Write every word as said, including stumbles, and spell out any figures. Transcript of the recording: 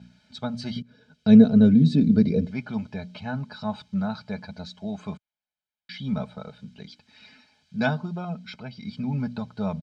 zwanzig eine Analyse über die Entwicklung der Kernkraft nach der Katastrophe von Fukushima veröffentlicht. Darüber spreche ich nun mit Doktor